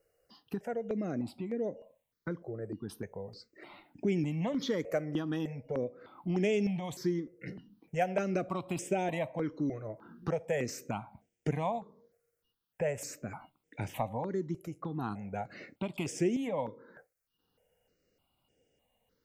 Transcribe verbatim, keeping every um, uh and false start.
che farò domani, spiegherò alcune di queste cose. Quindi non c'è cambiamento unendosi e andando a protestare a qualcuno. Protesta, protesta a favore di chi comanda. Perché se io